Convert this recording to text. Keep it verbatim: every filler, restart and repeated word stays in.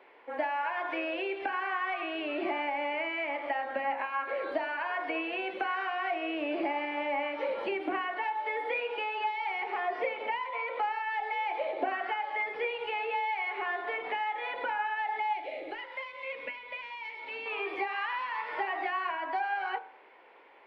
आज़ादी पाई है तब आज़ादी पाई है कि भगत सिंह ये हंस कर बोले, भगत सिंह ये हंस कर बोले, वतन पे देती जान सजा दो।